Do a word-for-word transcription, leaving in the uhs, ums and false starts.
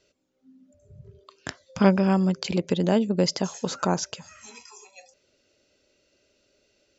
программа телепередач в гостях у сказки